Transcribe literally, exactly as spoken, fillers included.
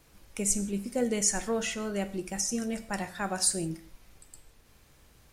que simplifica el desarrollo de aplicaciones para Java Swing.